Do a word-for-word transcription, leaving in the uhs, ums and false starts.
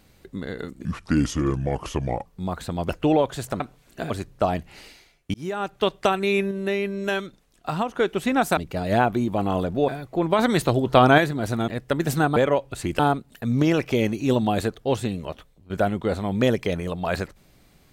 yhteisöön maksama. maksama tuloksesta osittain. Ja tota niin, niin hauska juttu sinänsä, mikä jää viivan alle. Kun vasemmisto huutaa aina ensimmäisenä, että mitäs nämä vero siitä melkein ilmaiset osingot, mitä nykyään sanoo melkein ilmaiset,